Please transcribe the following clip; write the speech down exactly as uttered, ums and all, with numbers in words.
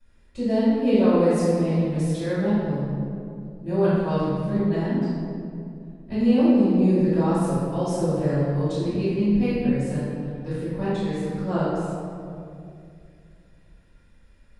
To them he had always remained Mister Arundel. No one called him Ferdinand, and he only knew the gossip also available to the evening papers and the frequenters of clubs.